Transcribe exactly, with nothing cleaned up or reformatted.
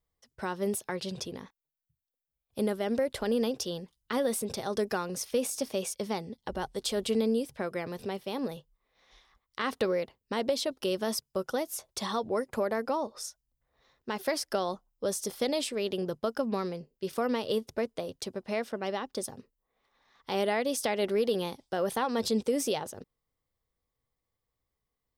Province, Argentina. In November twenty nineteen, I listened to Elder Gong's face-to-face event about the Children and Youth Program with my family. Afterward, my bishop gave us booklets to help work toward our goals. My first goal was to finish reading the Book of Mormon before my eighth birthday to prepare for my baptism. I had already started reading it, but without much enthusiasm.